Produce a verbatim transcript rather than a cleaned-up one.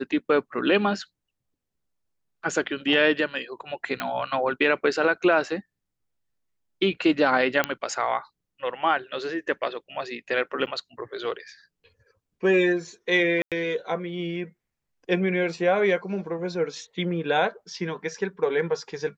ese tipo de problemas, hasta que un día ella me dijo como que no, no volviera pues a la clase y que ya ella me pasaba normal. No sé si te pasó como así, tener problemas con profesores. Pues eh, a mí en mi universidad había como un profesor similar, sino que es que el problema es que es el,